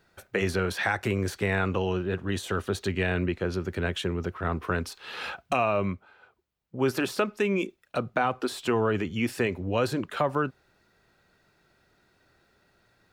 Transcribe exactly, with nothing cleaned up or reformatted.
Bezos hacking scandal, it resurfaced again because of the connection with the Crown Prince. Um, was there something about the story that you think wasn't covered?